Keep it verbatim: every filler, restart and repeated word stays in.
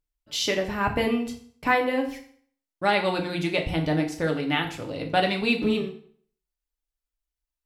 should have happened, kind of. Right. Well, I mean, we do get pandemics fairly naturally, but I mean, we we